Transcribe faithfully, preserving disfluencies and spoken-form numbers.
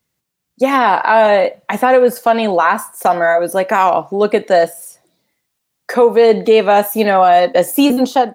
Yeah, uh, I thought it was funny last summer. I was like, "Oh, look at this. COVID gave us, you know, a a season shut